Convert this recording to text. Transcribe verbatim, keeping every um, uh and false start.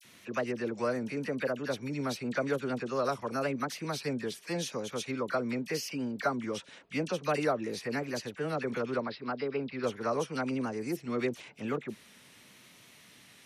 El Valle del Guadalentín, temperaturas mínimas sin cambios durante toda la jornada y máximas en descenso, eso sí, localmente sin cambios. Vientos variables. En Águila se espera una temperatura máxima de veintidós grados, una mínima de diecinueve. En Lorca